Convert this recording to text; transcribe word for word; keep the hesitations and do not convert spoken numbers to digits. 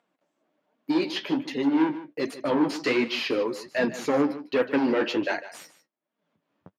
Each continued its own stage shows and sold different merchandise.